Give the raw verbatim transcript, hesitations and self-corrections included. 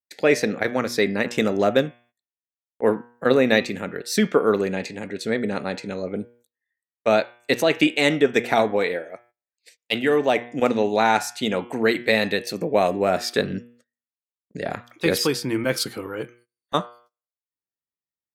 place in, I want to say nineteen eleven or early nineteen hundreds, super early nineteen hundreds, so maybe not nineteen eleven, but it's like the end of the cowboy era. And you're like one of the last, you know, great bandits of the Wild West. And yeah. It takes just, place in New Mexico, right? Huh?